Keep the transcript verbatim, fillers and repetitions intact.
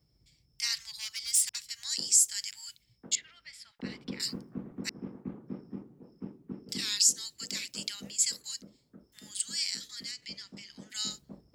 در مقابل صف ما ایستاده بود. شروع به صحبت کرد. ترسناک و تهدیدآمیز خود موضوع اهانت به ناپلئون را